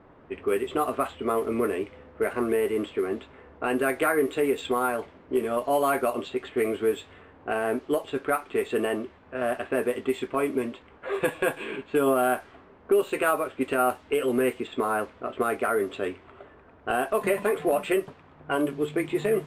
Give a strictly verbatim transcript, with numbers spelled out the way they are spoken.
quid. It's not a vast amount of money for a handmade instrument, and I guarantee a smile. You know, all I got on six strings was um, lots of practice and then uh, a fair bit of disappointment. So uh, go Cigar Box Guitar, it'll make you smile, that's my guarantee. Uh, okay, thanks for watching, and we'll speak to you soon.